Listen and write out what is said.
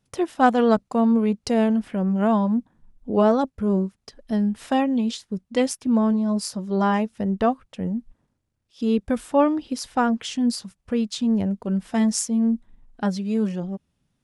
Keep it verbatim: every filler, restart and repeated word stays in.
After Father Lacombe returned from Rome, well approved and furnished with testimonials of life and doctrine, he performed his functions of preaching and confessing as usual.